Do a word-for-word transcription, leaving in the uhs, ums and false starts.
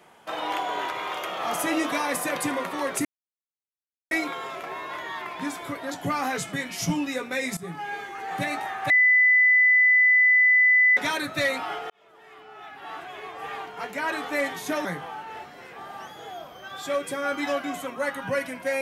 I'll see you guys September fourteenth. This, this crowd has been truly amazing. Thank, thank I gotta thank, I gotta thank Showtime. Showtime, we gonna do some record-breaking things.